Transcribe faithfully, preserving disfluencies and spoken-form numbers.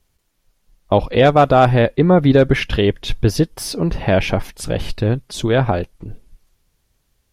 Auch er war daher immer wieder bestrebt, Besitz- und Herrschaftsrechte zu erhalten.